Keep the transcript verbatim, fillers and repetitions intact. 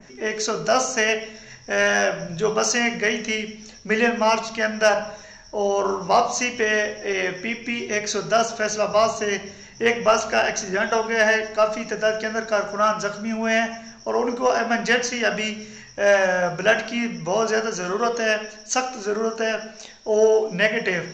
एक सौ दस से जो बसें गई थी मिलियन मार्च के अंदर, और वापसी पे पीपी एक सौ दस फैसलाबाद से एक बस का एक्सीडेंट हो गया है। काफ़ी तादाद के अंदर कारकुनान ज़ख्मी हुए हैं और उनको एमरजेंसी अभी ब्लड की बहुत ज़्यादा ज़रूरत है, सख्त ज़रूरत है, ओ नेगेटिव